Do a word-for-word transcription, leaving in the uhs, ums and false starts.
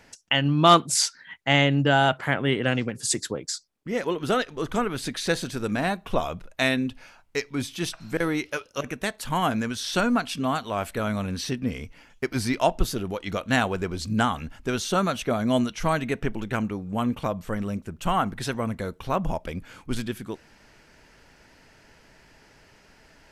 and months, and uh, apparently it only went for six weeks. Yeah, well, it was only, it was kind of a successor to the Mad Club, and it was just very, like at that time, there was so much nightlife going on in Sydney. It was the opposite of what you got now, where there was none. There was so much going on that trying to get people to come to one club for any length of time, because everyone would go club hopping, was a difficult